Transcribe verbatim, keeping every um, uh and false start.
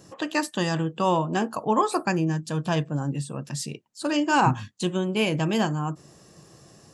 ポッドキャストやると、なんかおろそかになっちゃうタイプなんですよ、私。それが自分でダメだな。